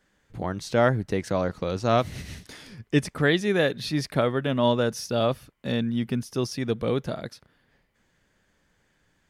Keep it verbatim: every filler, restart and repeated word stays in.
porn star who takes all her clothes off. It's crazy that she's covered in all that stuff and you can still see the Botox.